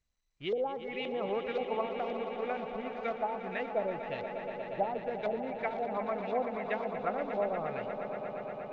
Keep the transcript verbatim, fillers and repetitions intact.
येलागिरी में होटलक वातानुकूलन ठीक से काज नहीं करे छै, जाहि से गर्मी कारण हमर मोन मिजाज गरम भ रहल अछि।